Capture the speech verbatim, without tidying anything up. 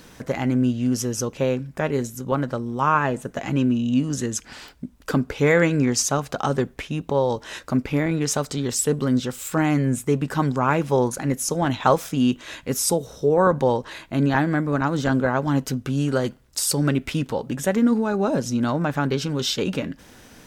that the enemy uses, okay? That is one of the lies that the enemy uses. Comparing yourself to other people, comparing yourself to your siblings, your friends, they become rivals, and it's so unhealthy. It's so horrible. And yeah, I remember when I was younger, I wanted to be like so many people because I didn't know who I was, you know, my foundation was shaken.